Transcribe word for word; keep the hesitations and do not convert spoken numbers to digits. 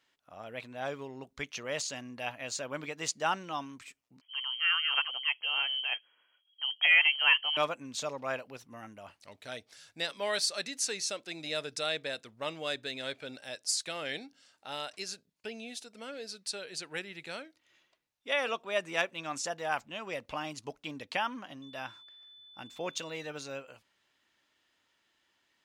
I reckon the oval will look picturesque, and uh, as uh, when we get this done, I'm of it and celebrate it with Marundi. Okay. Now, Morris, I did see something the other day about the runway being open at Scone. Uh, is it being used at the moment? Is it uh, is it ready to go? Yeah, look, we had the opening on Saturday afternoon. We had planes booked in to come, and uh, unfortunately there was a